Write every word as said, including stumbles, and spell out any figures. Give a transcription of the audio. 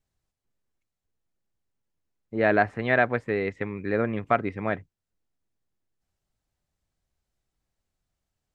Y a la señora pues se, se le da un infarto y se muere.